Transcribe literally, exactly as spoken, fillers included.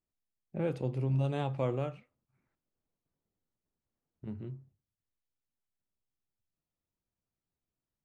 Evet, o durumda ne yaparlar? Hı hı.